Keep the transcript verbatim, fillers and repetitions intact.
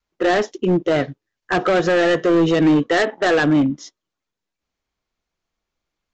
contrast intern, a causa de l'heterogeneïtat d'elements.